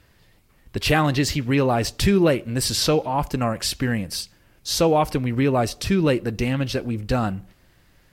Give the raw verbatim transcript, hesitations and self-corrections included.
The challenge is he realized too late, and this is so often our experience. So often we realize too late the damage that we've done.